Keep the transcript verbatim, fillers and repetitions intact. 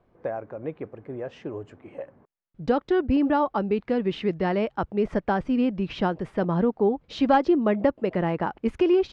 तैयार करने की प्रक्रिया शुरू हो चुकी है। डॉक्टर भीमराव अंबेडकर विश्वविद्यालय अपने सतासीवें दीक्षांत समारोह को शिवाजी मंडप में कराएगा। इसके लिए